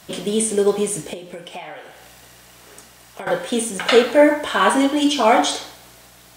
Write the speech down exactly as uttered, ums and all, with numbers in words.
These little pieces of paper carry. Are the pieces of paper positively charged